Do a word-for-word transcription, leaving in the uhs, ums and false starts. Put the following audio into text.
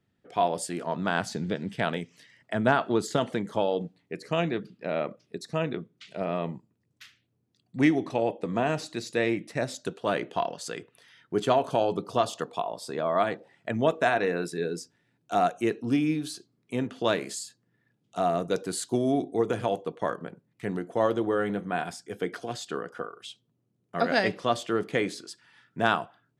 policy en masse in Vinton County, and that was something called, it's kind of, uh, it's kind of, um, we will call it the mass to stay, test to play policy, which I'll call the cluster policy, all right? And what that is, is uh, it leaves in place uh, that the school or the health department can require the wearing of masks if a cluster occurs, all right? Okay. A cluster of cases. Now,